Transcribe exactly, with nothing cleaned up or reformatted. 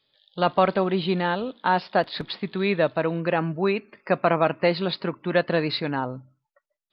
La porta original ha estat substituïda per un gran buit que perverteix l'estructura tradicional.